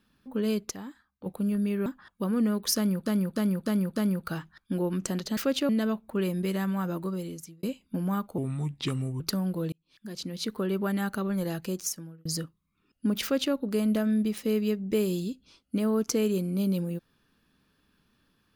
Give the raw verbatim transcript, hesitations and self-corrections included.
kuleeta okunyumirwa wamu n'okusanyukanyukanyukanyuka ng'Omutanda kifo kyonna bakukulemberamu abagoberezi be mu mwaka omujja mu butongole nga kino kikolebwa n'akabonero ak'ekisumuluzo. Mu kifo ky'okugenda mu bifo eby'ebbeeyi ne wooteeri ennene mu